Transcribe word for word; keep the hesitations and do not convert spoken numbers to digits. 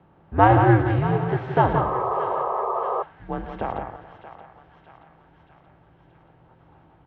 My review of the summer. One star.